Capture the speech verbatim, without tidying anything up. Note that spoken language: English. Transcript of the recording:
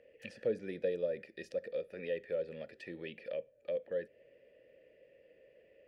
And supposedly they like it's like I think the A P I is on like a two week up upgrade.